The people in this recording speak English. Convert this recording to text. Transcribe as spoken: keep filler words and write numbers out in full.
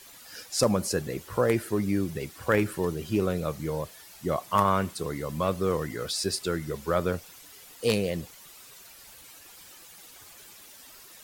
Someone said they pray for you. They pray for the healing of your, your aunt or your mother or your sister, your brother. And